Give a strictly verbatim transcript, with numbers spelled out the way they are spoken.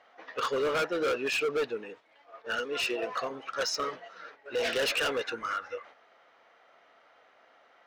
به خدا قدر داریوش رو بدونید. به همین شیرین کام قسم لنگش کمه تو مردا.